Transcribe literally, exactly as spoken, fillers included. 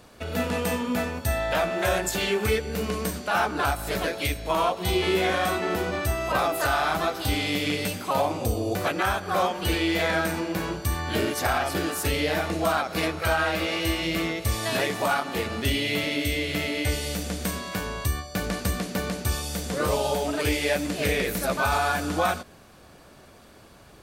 ดำเนินชีวิตตามหลักเศรษฐกิจพอเพียงความสามัคคีของหมู่คณะพร้อมเพรียงหรือชาชื่อเสียงว่าเพียงไกลในความเห็นดีโรงเรียนเทศบาลวัด